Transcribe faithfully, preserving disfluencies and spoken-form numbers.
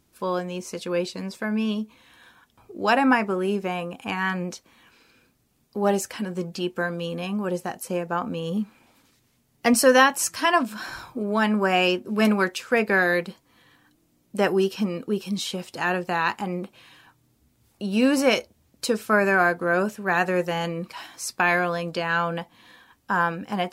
in these situations for me. What am I believing? And what is kind of the deeper meaning? What does that say about me? And so that's kind of one way when we're triggered that we can we can shift out of that and use it to further our growth rather than spiraling down. Um, and it's